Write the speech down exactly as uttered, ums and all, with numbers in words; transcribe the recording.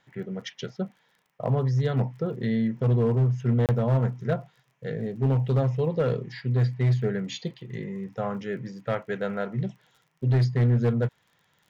bekliyordum açıkçası. Ama bizi yanılttı. E, yukarı doğru sürmeye devam ettiler. E, bu noktadan sonra da şu desteği söylemiştik. E, daha önce bizi takip edenler bilir. Bu desteğin üzerinde